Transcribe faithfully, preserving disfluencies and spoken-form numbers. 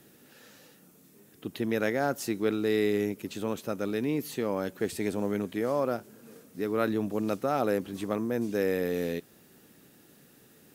tutti i miei ragazzi, quelli che ci sono stati all'inizio e questi che sono venuti ora, di augurargli un buon Natale, principalmente